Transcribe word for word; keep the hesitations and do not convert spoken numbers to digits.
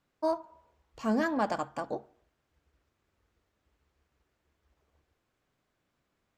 어? 방학마다 갔다고?